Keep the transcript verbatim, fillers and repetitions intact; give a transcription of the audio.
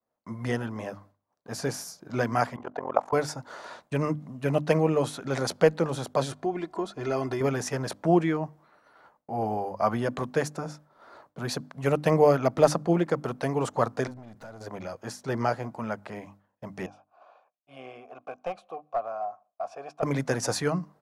viene el miedo. Esa es la imagen, yo tengo la fuerza. Yo no, yo no tengo los, el respeto en los espacios públicos, es la donde iba le decían espurio o había protestas, pero dice, yo no tengo la plaza pública, pero tengo los cuarteles militares de mi lado. Es la imagen con la que empieza. Y el pretexto para hacer esta militarización